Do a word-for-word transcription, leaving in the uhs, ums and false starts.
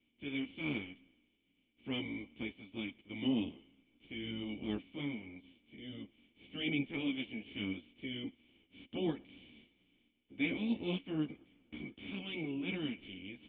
to their side, from places like the mall, to our phones, to streaming television shows, to sports. They all offer compelling liturgies